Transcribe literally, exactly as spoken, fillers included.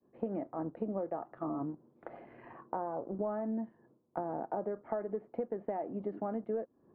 ping it on pingler dot com. Uh, one uh, other part of this tip is that you just want to do it